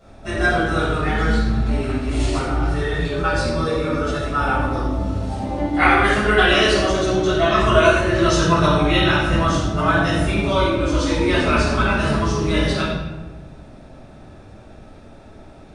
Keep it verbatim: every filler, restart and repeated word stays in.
Intentar todo lo menos y, bueno, hacer el máximo de kilómetros encima de la moto. Ahora, por ejemplo, en Aliades hemos hecho mucho trabajo, la verdad es que nos se porta muy bien, hacemos normalmente cinco, incluso seis días a la semana, dejamos un día de descanso.